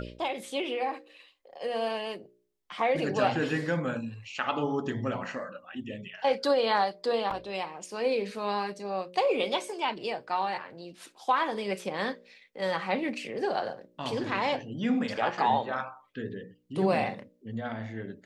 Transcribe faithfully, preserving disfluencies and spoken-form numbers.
但是其实，呃，还是那个挺贵。奖学金根本啥都顶不了事儿，对吧？一点点。哎，对呀，对呀，对呀，所以说就，但是人家性价比也高呀，你花的那个钱，嗯，还是值得的。哦，对对，确平台实，英美比较还是人高嘛，家，对对，英美对。人家还是